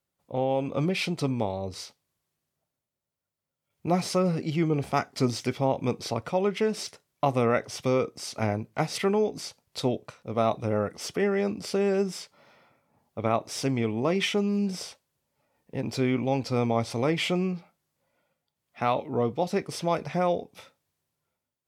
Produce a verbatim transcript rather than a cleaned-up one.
On a mission to Mars. NASA Human Factors Department psychologist, other experts and astronauts talk about their experiences, about simulations into long-term isolation, how robotics might help,